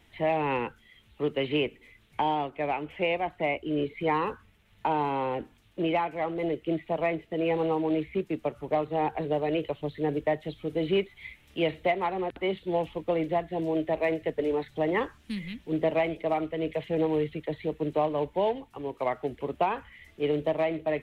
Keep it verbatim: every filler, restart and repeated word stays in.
s'ha protegit. El que vam fer va ser iniciar, eh, mirar realment quins terrenys teníem en el municipi per poder-los esdevenir que fossin habitatges protegits, i estem ara mateix molt focalitzats en un terreny que tenim a Esclanyà, uh-huh. un terreny que vam tenir que fer una modificació puntual del P O M, amb el que va comportar. Era un terreny per